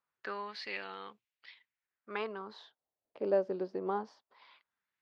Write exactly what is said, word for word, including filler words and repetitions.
sea menos que las de los demás.